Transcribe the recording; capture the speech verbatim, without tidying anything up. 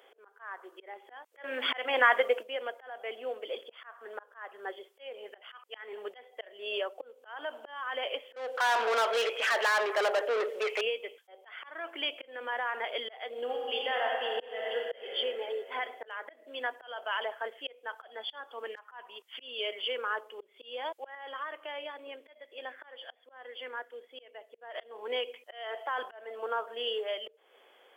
مقاعد الدراسة. تم حرمان عدد كبير من الطلبة اليوم بالالتحاق من مقاعد الماجستير. هذا الحق يعني المدستر لكل طالب. على إثره قام منظمي الاتحاد العام لطلبة تونس بقيادة التحرك، لكن ما رانا إلا أنه الإدارة في هذا الجزء الجامعي تهرس العدد من الطلبة على خلفية نشاطهم النقابي في الجامعة التونسية، والعركة يعني امتدت إلى خارج أسوار الجامعة التونسية باعتبار أنه هناك طالبة من مناضلي